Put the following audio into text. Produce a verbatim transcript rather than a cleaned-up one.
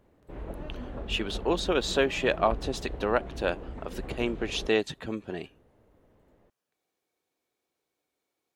She was also Associate Artistic Director of the Cambridge Theatre Company.